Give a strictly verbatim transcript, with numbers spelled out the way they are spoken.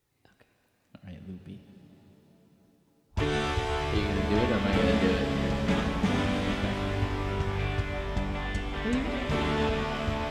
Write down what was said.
Okay. All right, Loopy. Are you gonna do it or am I gonna do it? Okay.